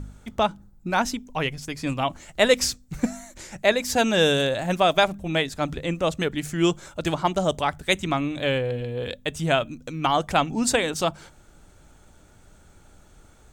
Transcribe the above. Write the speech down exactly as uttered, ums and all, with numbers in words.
Nasib, og oh, jeg kan slet ikke sige hans navn. Alex. Alex, han, øh, han var i hvert fald problematisk, og han endte også med at blive fyret, og det var ham, der havde bragt rigtig mange øh, af de her meget klamme udtalelser.